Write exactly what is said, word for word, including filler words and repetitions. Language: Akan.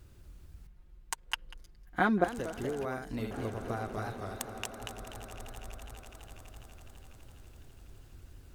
Amba tapewa na eduo papaapa.